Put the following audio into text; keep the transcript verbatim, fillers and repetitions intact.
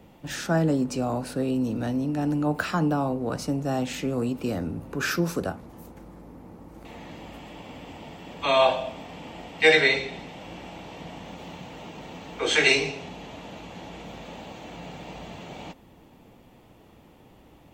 摔了一跤，所以你们应该能够看到我现在是有一点不舒服的。呃，叶立明，鲁世林。